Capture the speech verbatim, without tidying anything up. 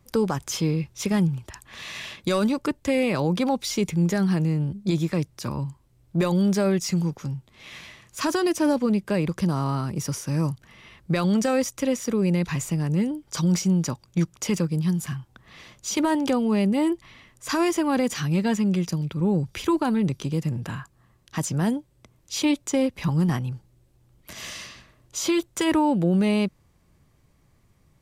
또 마칠 시간입니다. 연휴 끝에 어김없이 등장하는 얘기가 있죠. 명절 증후군. 사전에 찾아보니까 이렇게 나와 있었어요. 명절 스트레스로 인해 발생하는 정신적, 육체적인 현상. 심한 경우에는 사회생활에 장애가 생길 정도로 피로감을 느끼게 된다. 하지만 실제 병은 아님. 실제로 몸에